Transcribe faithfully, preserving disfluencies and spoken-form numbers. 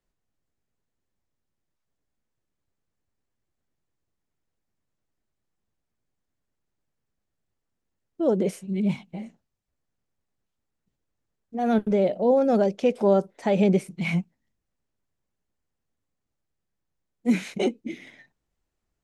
そうですね。なので、追うのが結構大変ですね。